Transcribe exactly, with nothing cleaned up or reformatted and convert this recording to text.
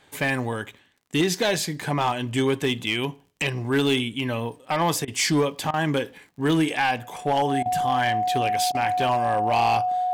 fan work, these guys can come out and do what they do and really, you know, I don't want to say chew up time, but really add quality time to like a SmackDown or a Raw